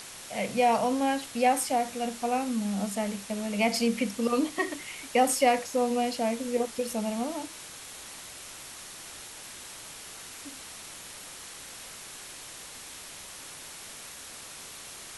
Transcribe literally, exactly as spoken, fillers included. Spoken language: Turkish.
E, Ya onlar yaz şarkıları falan mı özellikle böyle? Gerçi Pitbull'un yaz şarkısı olmayan şarkısı yoktur sanırım ama.